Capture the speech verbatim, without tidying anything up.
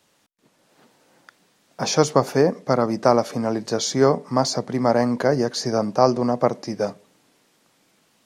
Això es va fer per evitar la finalització massa primerenca i accidental d'una partida.